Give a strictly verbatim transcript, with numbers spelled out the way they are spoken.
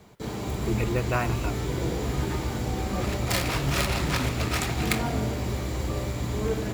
คุณเพชรเลือกได้นะครับ